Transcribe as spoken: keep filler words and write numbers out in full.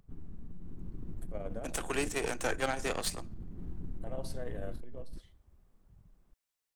فده. انت كلية ايه؟ انت جامعة ايه اصلا؟ انا قصر عيني- خريج قصر.